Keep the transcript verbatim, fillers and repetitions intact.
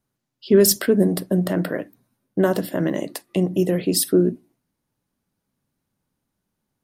He was prudent and temperate, not effeminate in either his food.